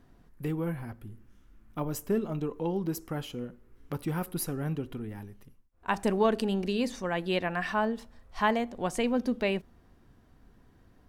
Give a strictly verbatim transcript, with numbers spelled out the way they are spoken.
They were happy. I was still under all this pressure, but you have to surrender to reality. After working in Greece for a year and a half, Khaled was able to pay